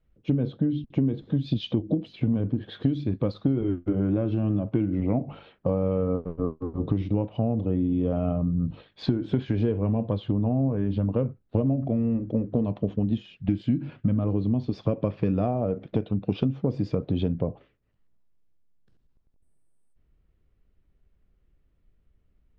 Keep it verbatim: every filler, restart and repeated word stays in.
Tu m'excuses, tu m'excuses si je te coupe, si tu m'excuses, c'est parce que euh, là j'ai un appel urgent euh, que je dois prendre et euh, ce, ce sujet est vraiment passionnant et j'aimerais vraiment qu'on qu'on, qu'on approfondisse dessus, mais malheureusement ce sera pas fait là, euh, peut-être une prochaine fois si ça te gêne pas.